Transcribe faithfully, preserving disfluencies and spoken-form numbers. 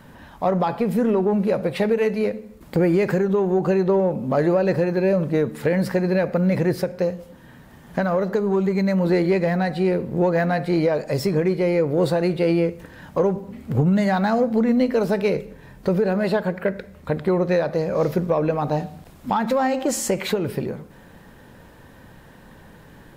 और बाकी फिर लोगों की अपेक्षा भी रहती है तो भाई ये खरीदो वो खरीदो, बाजू वाले खरीद रहे हैं, उनके फ्रेंड्स खरीद रहे हैं, अपन नहीं खरीद सकते, है ना। औरत कभी बोलती कि नहीं मुझे ये गहना चाहिए वो गहना चाहिए, या ऐसी घड़ी चाहिए वो साड़ी चाहिए, और वो घूमने जाना है और पूरी नहीं कर सके तो फिर हमेशा खटखट खटके उड़ते जाते हैं और फिर प्रॉब्लम आता है। पांचवा है कि सेक्सुअल फेलियर।